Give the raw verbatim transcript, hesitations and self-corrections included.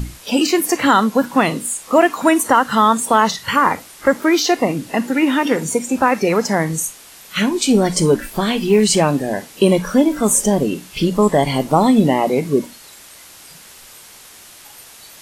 Occasions to come with Quince. Go to quince.com slash pack for free shipping and three hundred sixty-five day returns. How would you like to look five years younger? In a clinical study, people that had volume added with